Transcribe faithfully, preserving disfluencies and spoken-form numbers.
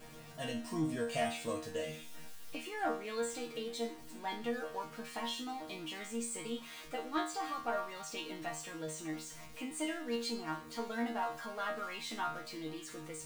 and improve your cash flow today. If you're a real estate agent, lender, or professional in Jersey City that wants to help our real estate investor listeners, consider reaching out to learn about collaboration opportunities with this